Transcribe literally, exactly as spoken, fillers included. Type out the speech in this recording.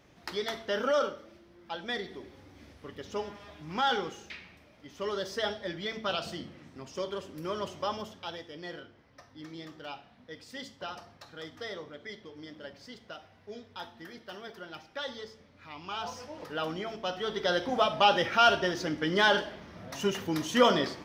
tiene terror al mérito, porque son malos y solo desean el bien para sí. Nosotros no nos vamos a detener, y mientras exista, reitero, repito, mientras exista un activista nuestro en las calles, jamás la Unión Patriótica de Cuba va a dejar de desempeñar sus funciones.